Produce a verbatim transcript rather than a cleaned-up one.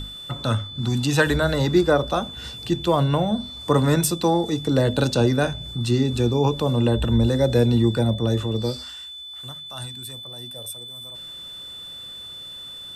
दूजी साइड इन्होंने यह भी करता कि तुहानू प्रोविंस तो एक लैटर चाहिए, जे जो तुहानू लैटर मिलेगा दैन यू कैन अपलाई फॉर द है ना, तां ही तुसीं अपलाई कर सकते हो।